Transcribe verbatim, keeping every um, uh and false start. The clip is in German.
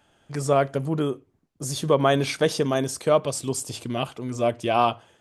gesagt, da wurde sich über meine Schwäche meines Körpers lustig gemacht und gesagt, ja.